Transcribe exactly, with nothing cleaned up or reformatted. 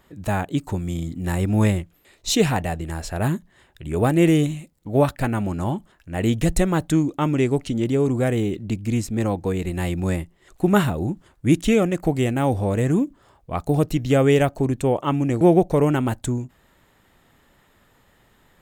thaa ikumi na imwe. Ciehada thinasara, riũa nĩrĩ gwakana mũno na rĩingate matu amrĩ gũkinyeria ũrugarĩ degrees mĩrongo ĩrĩ na ĩmwe. Kuma hau, wiki ĩyo nĩ kũgĩa na ũhoreru wa kũhotithia wĩra kũrutwo amu nĩguo gũkorwo na matu.